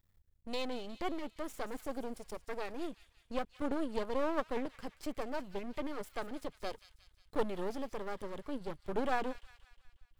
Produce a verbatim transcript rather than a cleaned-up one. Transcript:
నేను ఇంటర్నెట్లో సమస్య గురించి చెప్పగానే ఎప్పుడూ ఎవరో ఒకళ్ళు ఖచ్చితంగా వెంటనే వస్తామని చెప్తారు. కొన్ని రోజుల తర్వాత వరకు ఎప్పుడూ రారు.